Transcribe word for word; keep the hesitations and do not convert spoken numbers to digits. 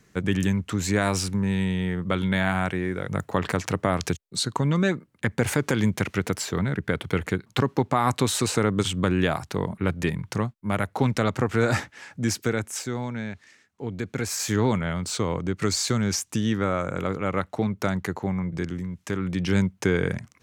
degli entusiasmi balneari da, da qualche altra parte. Secondo me è perfetta l'interpretazione, ripeto, perché troppo pathos sarebbe sbagliato là dentro, ma racconta la propria disperazione o depressione, non so, depressione estiva, la, la racconta anche con dell'intelligente